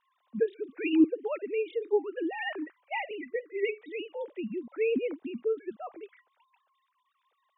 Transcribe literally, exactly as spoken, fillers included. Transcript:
The supreme subordination over the land carries the victory of the Ukrainian People's Republic.